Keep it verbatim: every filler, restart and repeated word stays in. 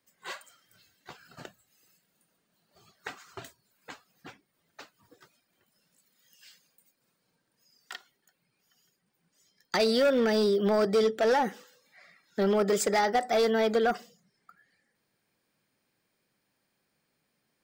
Ayun, may model pala. May model sa dagat. Ayun mga idol, oh.